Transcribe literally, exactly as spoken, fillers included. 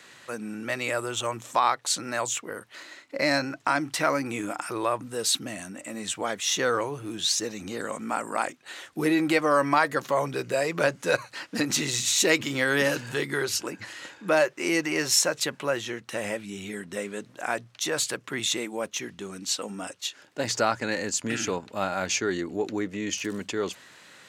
and many others on Fox and elsewhere. And I'm telling you, I love this man and his wife, Cheryl, who's sitting here on my right. We didn't give her a microphone today, but uh, then she's shaking her head vigorously. But it is such a pleasure to have you here, David. I just appreciate what you're doing so much. Thanks, Doc, and it's mutual, I assure you. We've used your materials